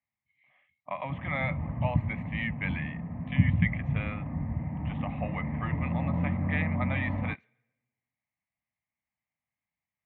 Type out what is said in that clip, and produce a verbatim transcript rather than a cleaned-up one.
I was going to ask this to you, Billy. Do you think it's a just a whole improvement on the second game? I know you said it's